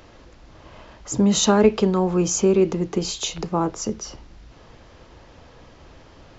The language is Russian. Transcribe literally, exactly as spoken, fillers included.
смешарики новые серии две тысячи двадцать